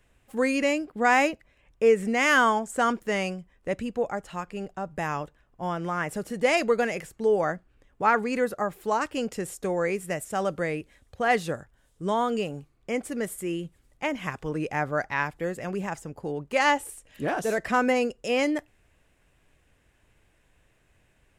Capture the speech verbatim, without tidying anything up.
reading, right, is now something that people are talking about online. So today we're going to explore why readers are flocking to stories that celebrate pleasure, longing, intimacy, and happily ever afters. And we have some cool guests yes. that are coming in